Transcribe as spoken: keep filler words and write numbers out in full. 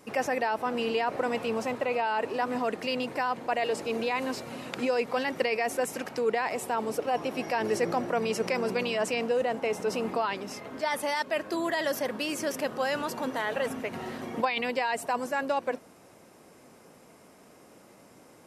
Sagrada Familia prometimos entregar la mejor clínica para los quindianos y hoy con la entrega de esta estructura estamos ratificando ese compromiso que hemos venido haciendo durante estos cinco años. ¿Ya se da apertura a los servicios? ¿Qué podemos contar al respecto? Bueno, ya estamos dando apertura